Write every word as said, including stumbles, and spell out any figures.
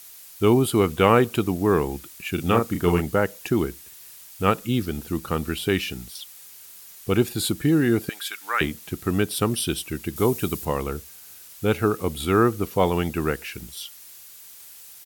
Those who have died to the world should not be going back to it, not even through conversations. But if the superior thinks it right to permit some sister to go to the parlor, let her observe the following directions.